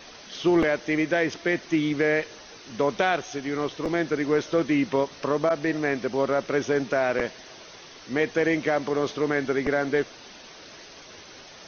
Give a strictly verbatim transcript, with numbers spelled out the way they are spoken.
sulle attività ispettive, dotarsi di uno strumento di questo tipo probabilmente può rappresentare mettere in campo uno strumento di grande